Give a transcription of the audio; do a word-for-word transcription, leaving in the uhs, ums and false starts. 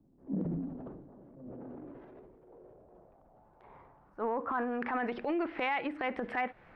So kann, kann man sich ungefähr Israel zurzeit